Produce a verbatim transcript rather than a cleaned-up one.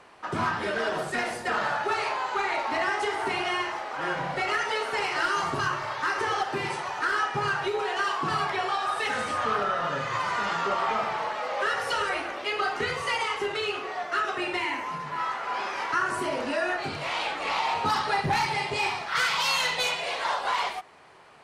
Pop your little sister. Wait, wait, did I just say that? Yeah. Did I just say I'll pop? I tell a bitch I'll pop you and I'll pop your little sister. I'm sorry, if a bitch say that to me, I'ma be mad. I'll say you're fuck with president.